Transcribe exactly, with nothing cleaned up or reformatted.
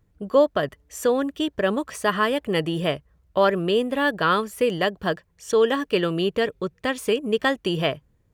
गोपद सोन की प्रमुख सहायक नदी है और मेंद्रा गाँव से लगभग सोलह किलोमीटर उत्तर से निकलती है।